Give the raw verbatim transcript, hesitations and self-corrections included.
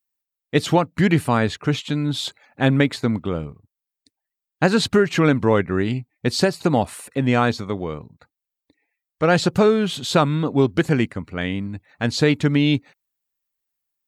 It's what beautifies Christians and makes them glow. As a spiritual embroidery, it sets them off in the eyes of the world. But I suppose some will bitterly complain and say to me,